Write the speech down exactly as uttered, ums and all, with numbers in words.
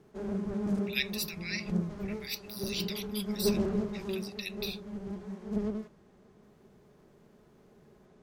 Bleibt es dabei, oder möchten Sie sich doch noch äußern, Herr Präsident?